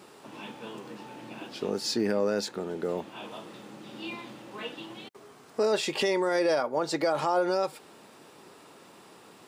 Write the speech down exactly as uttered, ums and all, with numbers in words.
So let's see how that's going to go. Well, she came right out. Once it got hot enough,